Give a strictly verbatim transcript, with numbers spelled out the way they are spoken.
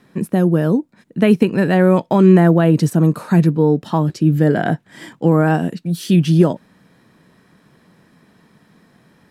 It's their will. They think that they're on their way to some incredible party villa or a huge yacht.